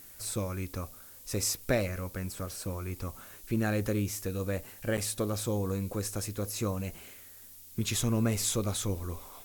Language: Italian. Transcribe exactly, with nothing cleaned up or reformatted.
Solito, se spero, penso al solito, finale triste dove resto da solo in questa situazione. Mi ci sono messo da solo.